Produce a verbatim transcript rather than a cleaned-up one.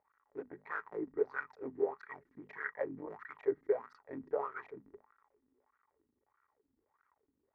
The Picasso presents awards and feature and non-feature films and television.